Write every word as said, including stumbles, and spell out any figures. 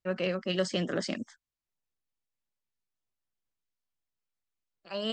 Ok, ok, lo siento, lo siento.